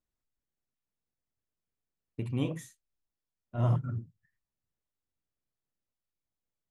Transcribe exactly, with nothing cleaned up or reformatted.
تكنيكس. اه.